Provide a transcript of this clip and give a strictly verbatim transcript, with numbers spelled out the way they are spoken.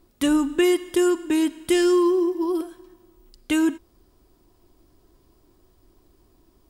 Doobie doobie doo. Do